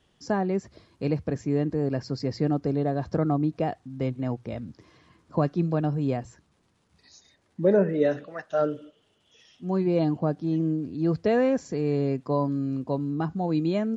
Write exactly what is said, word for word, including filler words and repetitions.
González, él es presidente de la Asociación Hotelera Gastronómica de Neuquén. Joaquín, buenos días. Buenos días, ¿cómo están? Muy bien, Joaquín. ¿Y ustedes eh, con, con más movimiento